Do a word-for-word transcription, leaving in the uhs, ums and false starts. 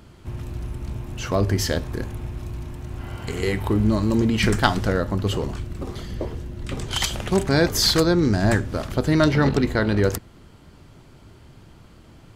Su altri sette. E non, non mi dice il counter a quanto sono. Sto pezzo di merda. Fatemi mangiare un po' di carne di altri.